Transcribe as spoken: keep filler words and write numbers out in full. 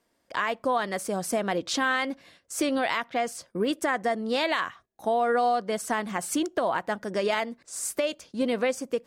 icon na si Jose Marichan, singer-actress Rita Daniela, Coro de San Jacinto at ang Cagayan State University